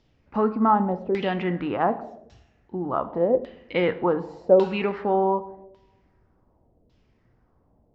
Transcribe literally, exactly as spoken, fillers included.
Pokemon Mystery Dungeon D X. Loved it. It was so beautiful.